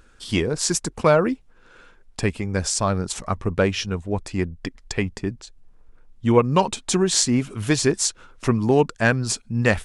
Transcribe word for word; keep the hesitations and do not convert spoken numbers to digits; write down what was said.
Here, Sister Clary, taking their silence for approbation of what he had dictated, you are not to receive visits from Lord M.'s nephew.